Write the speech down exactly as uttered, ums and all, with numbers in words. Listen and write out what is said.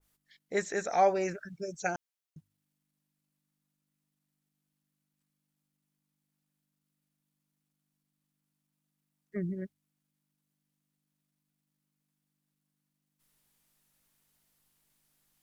It's it's always a good time. Mhm.